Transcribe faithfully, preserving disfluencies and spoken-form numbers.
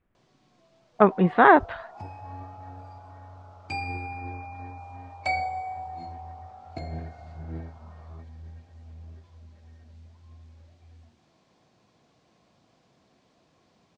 Ah, exato.